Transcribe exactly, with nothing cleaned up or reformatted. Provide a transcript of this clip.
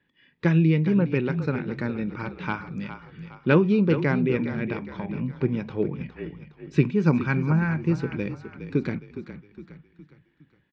การเรียนที่มันเป็นลักษณะในการเรียนพาร์ทไทม์เนี่ยแล้วยิ่งเป็นการเรียนในระดับของปริญญาโทเนี่ยสิ่งที่สำคัญมากที่สุดเลยคือการ